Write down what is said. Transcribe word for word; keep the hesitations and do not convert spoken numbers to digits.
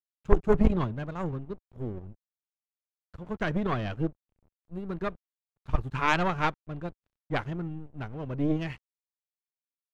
ช่วยช่วยพี่หน่อยได้ไหมเล่ามันก็โหเขาเข้าใจพี่หน่อยอ่ะคือนี่มันก็ฉากสุดท้ายแล้วครับมันก็อยากให้มันหนังออกมาดีไง